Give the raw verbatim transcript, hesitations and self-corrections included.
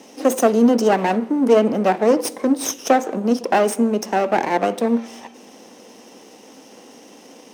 Kristalline Diamanten werden in der Holz-, Kunststoff- und Nicht-Eisenmetallbearbeitung